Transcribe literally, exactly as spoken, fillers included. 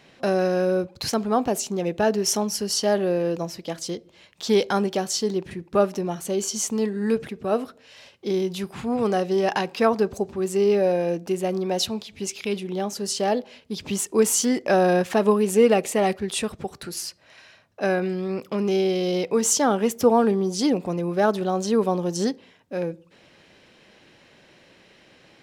Heu, tout simplement parce qu'il n'y avait pas de centre social, heu, dans ce quartier, qui est un des quartiers les plus pauvres de Marseille, si ce n'est le plus pauvre et du coup, on avait à cœur de proposer, heu, des animations qui puissent créer du lien social et qui puissent aussi, heu, favoriser l'accès à la culture pour tous. Hem, on est aussi un restaurant le midi, donc on est ouvert du lundi au vendredi, heu